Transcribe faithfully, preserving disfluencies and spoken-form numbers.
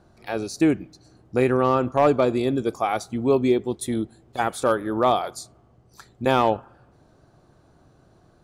as a student. Later on, probably by the end of the class, you will be able to tap start your rods. Now,